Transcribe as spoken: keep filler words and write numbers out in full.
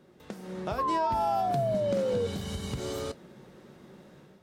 안녕.